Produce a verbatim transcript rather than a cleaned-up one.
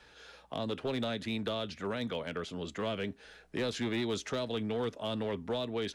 On the twenty nineteen Dodge Durango Anderson was driving. The S U V was traveling north on North Broadway